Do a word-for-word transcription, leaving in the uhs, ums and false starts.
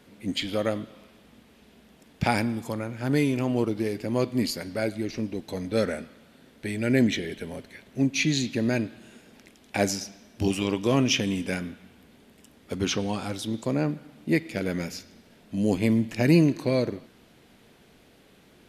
این چیزا رو پهن میکنن. همه اینها مورد اعتماد نیستن، بعضیاشون دکان دارن، به اینا نمیشه اعتماد کرد. اون چیزی که من از بزرگان شنیدم و به شما عرض میکنم یک کلمه است: مهمترین کار